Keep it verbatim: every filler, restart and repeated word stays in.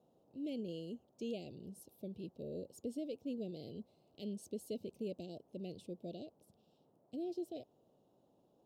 many D Ms from people, specifically women, and specifically about the menstrual products. And I was just like,